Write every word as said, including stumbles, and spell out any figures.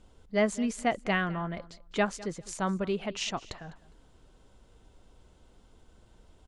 Leslie sat down on it, just as if somebody had shot her.